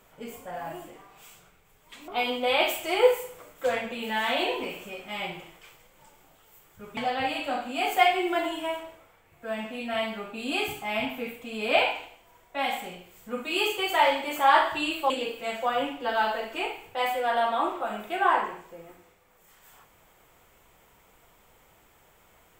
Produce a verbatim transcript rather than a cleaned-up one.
इस तरह से। And next is twenty nine, देखिए एंड रुपीज लगाइए क्योंकि ये सेकंड मनी है। Twenty nine rupees and fifty eight पैसे। रुपीज के साइन के साथ पी लिखते हैं, पॉइंट लगा करके पैसे वाला अमाउंट पॉइंट के बाहर लिखते हैं।